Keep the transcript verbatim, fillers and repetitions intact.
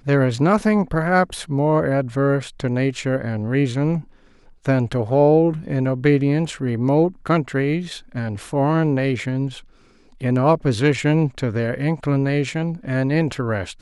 There is nothing perhaps more adverse to nature and reason than to hold in obedience remote countries and foreign nations in opposition to their inclination and interest.